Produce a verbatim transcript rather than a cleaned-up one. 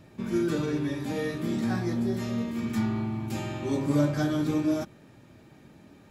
黒い目で見上げて僕は彼女が